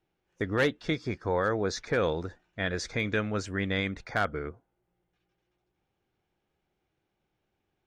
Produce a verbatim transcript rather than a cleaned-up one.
The great Kikikor was killed, and his kingdom was renamed Kabu.